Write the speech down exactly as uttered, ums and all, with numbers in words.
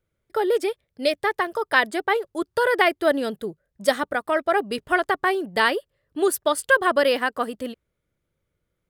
କଲେ ଯେ ନେତା ତାଙ୍କ କାର୍ଯ୍ୟ ପାଇଁ ଉତ୍ତରଦାୟିତ୍ୱ ନିଅନ୍ତୁ, ଯାହା ପ୍ରକଳ୍ପର ବିଫଳତା ପାଇଁ ଦାୟୀ, ମୁଁ ସ୍ପଷ୍ଟ ଭାବରେ ଏହା କହିଥିଲି।